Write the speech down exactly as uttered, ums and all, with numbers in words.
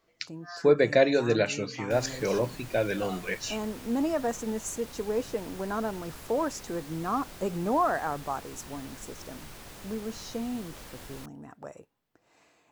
Fue becario de la Sociedad Geológica de Londres.